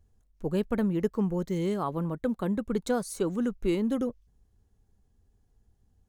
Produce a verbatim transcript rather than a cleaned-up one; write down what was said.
புகைப்படம் எடுக்கும்போது அவன் மட்டும் கண்டுபிடிச்சா செவுலு பேந்துடும்.